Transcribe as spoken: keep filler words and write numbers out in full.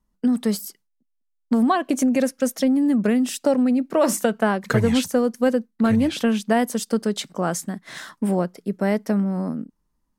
Ну, то есть в маркетинге распространены брейнштормы не просто так, Конечно. Потому что вот в этот момент Конечно. Рождается что-то очень классное. Вот, и поэтому